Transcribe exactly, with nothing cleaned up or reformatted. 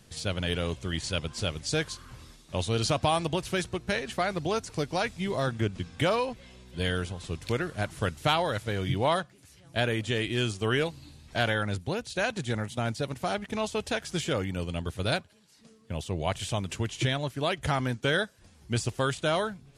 seven eight zero, three seven seven six. Also hit us up on the Blitz Facebook page. Find the Blitz, click like. You are good to go. There's also Twitter, at Fred Faour, F A O U R. At A J is the real. At Aaron is Blitz. At Degenerates nine seven five. You can also text the show. You know the number for that. You can also watch us on the Twitch channel if you like. Comment there. Miss the first hour.